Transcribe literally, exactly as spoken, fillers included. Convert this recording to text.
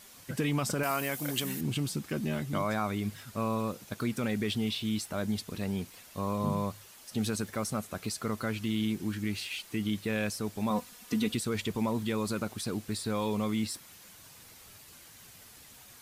kterýma se reálně jako můžeme můžem setkat nějak. No, já vím. O, takový to nejběžnější stavební spoření. O, hmm. S tím se setkal snad taky skoro každý, už když ty dítě jsou pomalu, ty děti jsou ještě pomalu v děloze, tak už se upisujou nový